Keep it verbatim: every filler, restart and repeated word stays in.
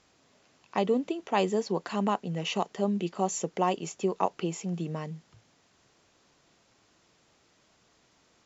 I don't think prices will come up in the short term because supply is still outpacing demand